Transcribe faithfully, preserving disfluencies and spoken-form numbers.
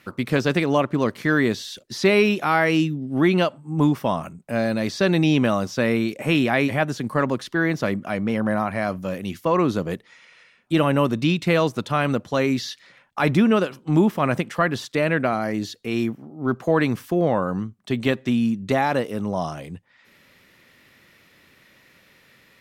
because I think a lot of people are curious. Say I ring up MUFON and I send an email and say, hey, I had this incredible experience. I, I may or may not have uh, any photos of it. You know, I know the details, the time, the place. I do know that MUFON, I think, tried to standardize a reporting form to get the data in line.